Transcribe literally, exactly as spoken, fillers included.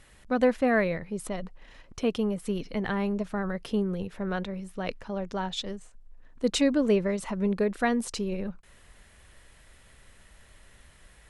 "Brother Farrier," he said, taking a seat and eyeing the farmer keenly from under his light-colored lashes, "the true believers have been good friends to you."